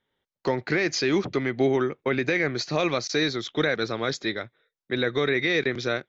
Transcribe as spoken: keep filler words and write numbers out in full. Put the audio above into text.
Konkreetse juhtumi puhul oli tegemist halvas seisus kurepesamastiga, mille korrigeerimise